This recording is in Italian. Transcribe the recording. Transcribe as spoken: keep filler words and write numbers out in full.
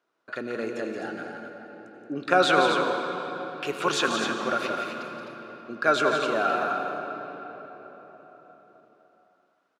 Nera italiana. Un caso che forse non è ancora finito. Un caso che ha